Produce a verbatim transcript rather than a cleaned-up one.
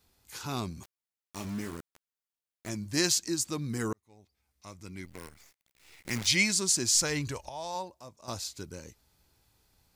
come a miracle. And this is the miracle of the new birth. And Jesus is saying to all of us today,